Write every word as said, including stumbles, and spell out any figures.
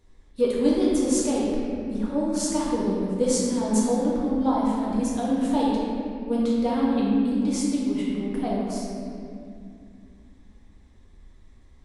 Yet with its escape, the whole scaffolding of this man's hold upon life and his own fate went down in indistinguishable chaos.